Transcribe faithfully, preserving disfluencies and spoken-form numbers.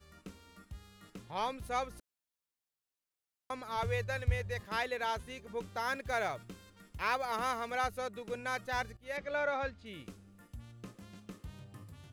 हम सब हम आवेदन में देखायल राशिक भुगतान करब। आब अहाँ हमरा सँ दुगुना चार्ज किएक लऽ रहल छी?